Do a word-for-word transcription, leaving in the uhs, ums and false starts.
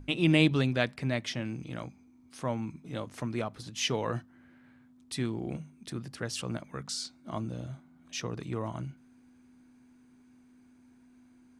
enabling that connection, you know, from you know from the opposite shore to to the terrestrial networks on the shore that you're on.